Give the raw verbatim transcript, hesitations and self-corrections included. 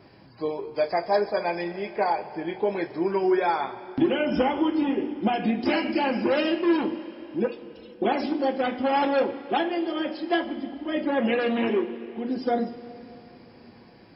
So zakatarisana nenyika dziri komwe dzunouya. Ndinoziva kuti madetectors edu vasvikatatu avo vanenge vachida kuti kuvaitira mheremhere kuti